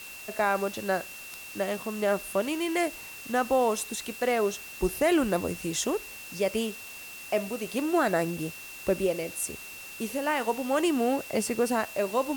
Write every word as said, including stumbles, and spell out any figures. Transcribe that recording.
να κάνω και να, να έχω μια φωνή είναι να πω στους Κυπραίους που θέλουν να βοηθήσουν, γιατί εμπού δική μου ανάγκη που έπιεν έτσι. Ήθελα εγώ που μόνη μου, εσήκωσα εγώ που